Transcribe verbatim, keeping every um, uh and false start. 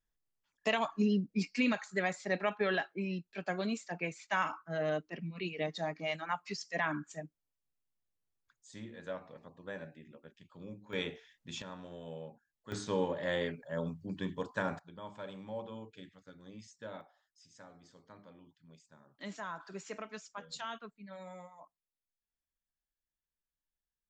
Però il, il climax deve essere proprio la, il protagonista che sta eh, per morire, cioè che non ha più speranze. Sì, esatto, hai fatto bene a dirlo, perché comunque, diciamo, questo è, è un punto importante. Dobbiamo fare in modo che il protagonista si salvi soltanto all'ultimo istante. Esatto, che sia proprio Eh, spacciato fino